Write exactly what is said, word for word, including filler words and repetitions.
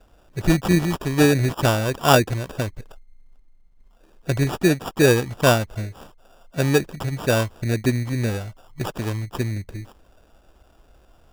If he chooses to rear his child, I cannot help it. And he stood still at the fireplace, and looked at himself in a dingy mirror, rested on the chimney-piece.